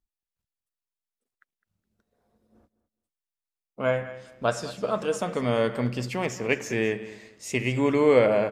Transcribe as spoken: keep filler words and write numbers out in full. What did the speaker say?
Ouais, bah, c'est super intéressant comme, euh, comme question et c'est vrai que c'est c'est rigolo. euh,